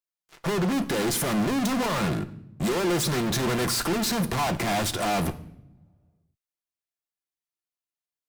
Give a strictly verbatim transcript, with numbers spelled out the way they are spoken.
Heard weekdays from noon to one. You're listening to an exclusive podcast of